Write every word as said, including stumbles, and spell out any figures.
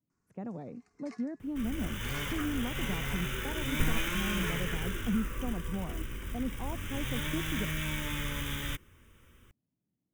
Getaway, like European women, premium luggage options, better restocked time and leather bags, and so much more. And it's all priced at fifty dollars.